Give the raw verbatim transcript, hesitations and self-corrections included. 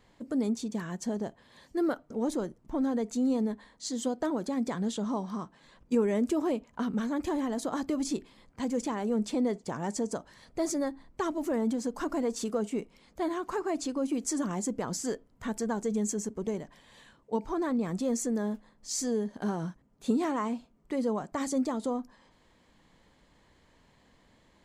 不能骑脚踏车的。那么我所碰到的经验呢，是说当我这样讲的时候哈，有人就会啊马上跳下来说啊对不起，他就下来用牵着脚踏车走。但是呢，大部分人就是快快的骑过去，但他快快骑过去，至少还是表示他知道这件事是不对的。我碰到两件事呢，是呃停下来对着我大声叫说